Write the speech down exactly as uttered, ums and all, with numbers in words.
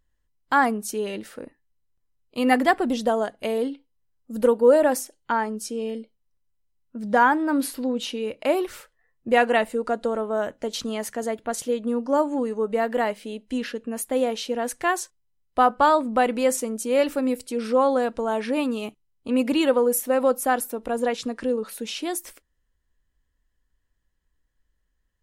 антиэльфы. Иногда побеждала эль, в другой раз антиэль. В данном случае эльф, биографию которого, точнее сказать, последнюю главу его биографии пишет настоящий рассказ, попал в борьбе с антиэльфами в тяжелое положение, эмигрировал из своего царства прозрачнокрылых существ